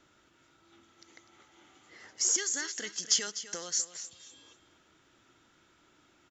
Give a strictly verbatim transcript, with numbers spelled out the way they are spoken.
все завтра течет тост.